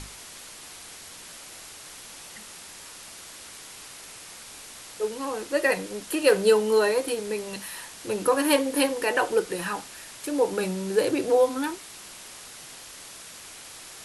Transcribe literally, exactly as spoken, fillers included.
Đúng rồi, với cả cái kiểu nhiều người ấy thì mình mình có thêm thêm cái động lực để học, chứ một mình dễ bị buông lắm.